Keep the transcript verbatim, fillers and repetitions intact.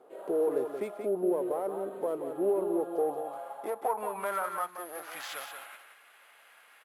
po le fiku lua valu valu lua lua kolu ia por mo mena matu ofisa